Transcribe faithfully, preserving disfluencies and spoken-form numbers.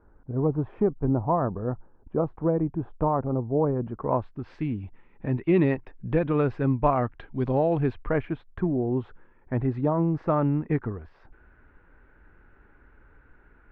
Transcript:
There was a ship in the harbor, just ready to start on a voyage across the sea, and in it Daedalus embarked with all his precious tools and his young son Icarus.